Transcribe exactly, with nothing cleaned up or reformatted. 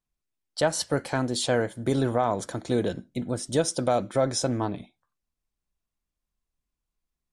Jasper County Sheriff Billy Rowles concluded it was just about drugs and money.